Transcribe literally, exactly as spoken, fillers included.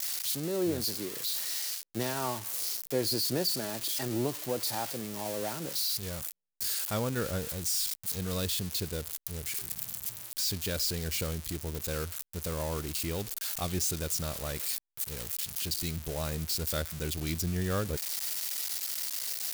millions yes. of years. Now there's this mismatch, and look what's happening all around us. Yeah. I wonder, uh, as in relation to the, you know, suggesting or showing people that they're that they're already healed. Obviously, that's not like, you know, just being blind to the fact that there's weeds in your yard. Like,